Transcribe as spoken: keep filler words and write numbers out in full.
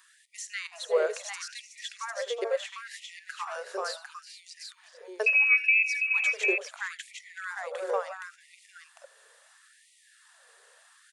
His work is distinguished by rich imagery and colour and fine colour using, and which we should create how we find them.